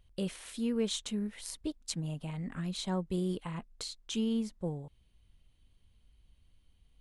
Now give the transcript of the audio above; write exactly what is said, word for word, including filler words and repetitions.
If you wish to speak to me again, I shall be at G's ball.